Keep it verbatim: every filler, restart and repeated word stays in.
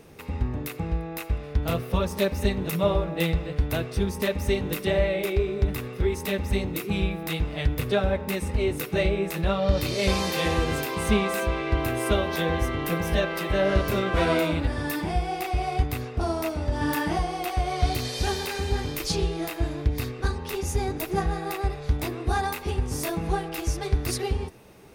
Uh, four steps in the morning, uh, two steps in the day, three steps in the evening, and the darkness is ablaze, and all the angels cease. Soldiers come step to the parade. Monkeys in the blood, and what a piece of work is meant to scream.